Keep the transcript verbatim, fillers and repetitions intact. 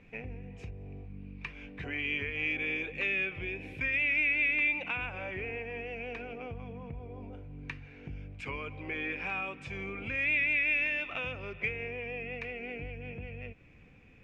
Created everything I am, taught me how to live again.